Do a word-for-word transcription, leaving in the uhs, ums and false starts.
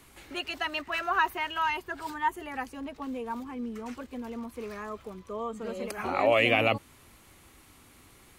De que también podemos hacerlo esto como una celebración de cuando llegamos al millón, porque no lo hemos celebrado con todos, solo celebramos. Ah, oiga, la...